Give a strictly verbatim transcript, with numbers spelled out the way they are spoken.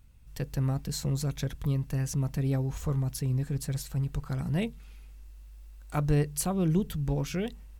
Te tematy są zaczerpnięte z materiałów formacyjnych Rycerstwa Niepokalanej, aby cały lud Boży